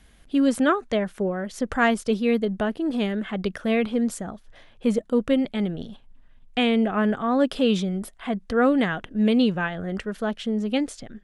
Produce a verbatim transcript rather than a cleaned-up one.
He was not, therefore, surprised to hear that Buckingham had declared himself his open enemy, and on all occasions had thrown out many violent reflections against him.